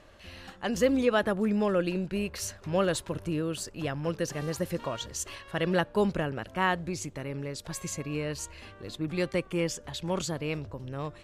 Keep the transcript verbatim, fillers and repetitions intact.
Ens hem llevat avui molt olímpics, molt esportius i amb moltes ganes de fer coses. Farem la compra al mercat, visitarem les pastisseries, les biblioteques, esmorzarem, com no,